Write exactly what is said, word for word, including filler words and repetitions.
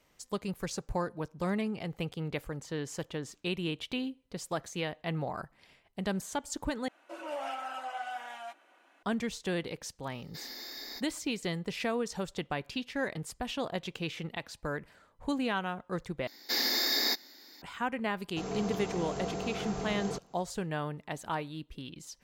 looking for support with learning and thinking differences such as A D H D, dyslexia, and more. And I'm subsequently Understood Explains. This season, the show is hosted by teacher and special education expert Juliana Urtubey. How to navigate individual education plans, also known as I E Ps.